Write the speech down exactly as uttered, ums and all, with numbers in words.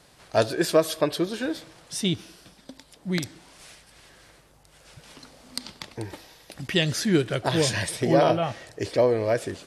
Also ist was Französisches? Si. Oui. Bien sûr, d'accord. Ach, Scheiße, oh, ja. Ich glaube, dann weiß ich.